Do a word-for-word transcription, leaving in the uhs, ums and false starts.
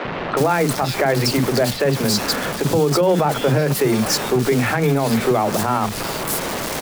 Glides past guys who keep the best Sedgman to pull a goal back for her team, who've been hanging on throughout the half.